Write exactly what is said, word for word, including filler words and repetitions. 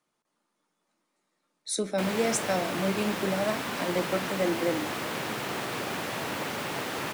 Su familia estaba muy vinculada al deporte del remo.